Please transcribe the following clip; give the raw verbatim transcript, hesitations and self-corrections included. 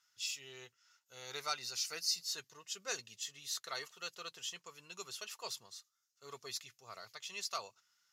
rywali ze Szwecji, Cypru czy Belgii, czyli z krajów, które teoretycznie powinny go wysłać w kosmos w europejskich pucharach. Tak się nie stało.